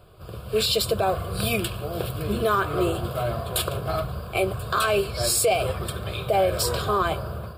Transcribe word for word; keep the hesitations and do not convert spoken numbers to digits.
It was just about you, not me. And I say that it's time